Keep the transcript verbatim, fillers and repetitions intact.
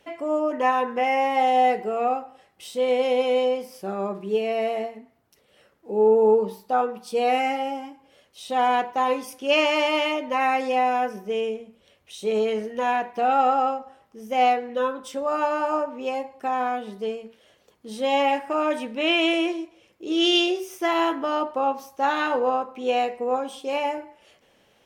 kuda mego przy sobie. Ustąpcie szatańskie najazdy, przyzna to ze mną człowiek każdy, że choćby i samo powstało piekło się,